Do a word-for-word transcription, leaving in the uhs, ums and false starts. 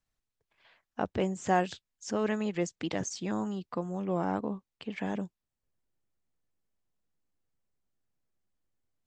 a pensar sobre mi respiración y cómo lo hago. Qué raro.